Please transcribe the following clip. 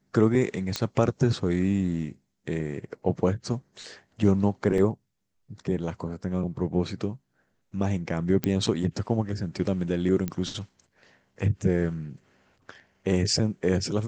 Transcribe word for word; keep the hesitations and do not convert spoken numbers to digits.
Creo que en esa parte soy eh, opuesto. Yo no creo que las cosas tengan un propósito, más en cambio pienso, y esto es como que el sentido también del libro incluso, este, es, en- es la